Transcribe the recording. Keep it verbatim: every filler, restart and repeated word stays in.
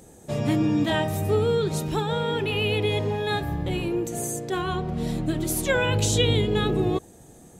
And that foolish pony did nothing to stop the destruction of